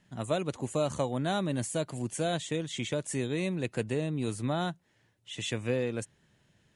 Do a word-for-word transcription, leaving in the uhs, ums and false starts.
אבל בתקופה האחרונה מנסה קבוצה של שישה צעירים לקדם יוזמה ששווה...